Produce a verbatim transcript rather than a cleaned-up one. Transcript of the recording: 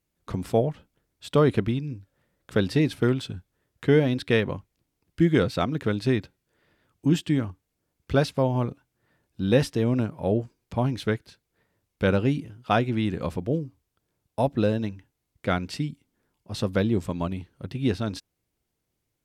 komfort, støj i kabinen, kvalitetsfølelse, køreegenskaber, bygge- og samlekvalitet, udstyr, pladsforhold, lasteevne og påhængsvægt, batteri, rækkevidde og forbrug, opladning, garanti og så value for money. Og det giver så en